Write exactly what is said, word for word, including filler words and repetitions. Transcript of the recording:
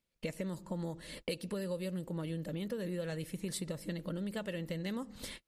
que hacemos como equipo de gobierno y como ayuntamiento debido a la difícil situación económica, pero entendemos